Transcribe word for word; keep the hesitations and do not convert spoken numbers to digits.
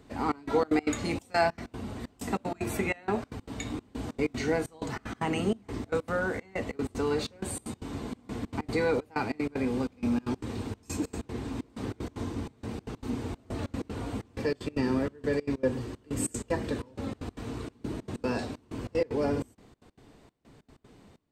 on a gourmet pizza a couple weeks ago. They drizzled honey over it. It was delicious. I do it without anybody looking though. Because, you know, everybody would be skeptical. But it was